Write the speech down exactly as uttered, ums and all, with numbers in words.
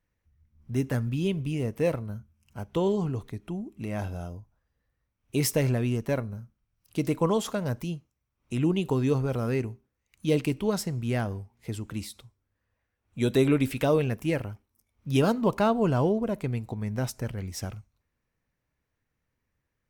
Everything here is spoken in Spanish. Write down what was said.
dé también vida eterna a todos los que tú le has dado. Esta es la vida eterna, que te conozcan a ti, el único Dios verdadero, y al que tú has enviado, Jesucristo. Yo te he glorificado en la tierra, llevando a cabo la obra que me encomendaste realizar.